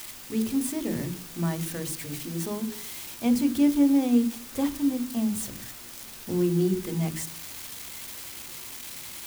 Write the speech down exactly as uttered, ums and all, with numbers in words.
reconsider my first refusal and to give him a definite answer when we meet the next